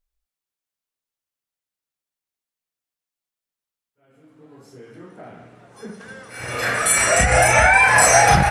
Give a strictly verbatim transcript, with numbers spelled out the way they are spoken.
Junto com você, viu, cara?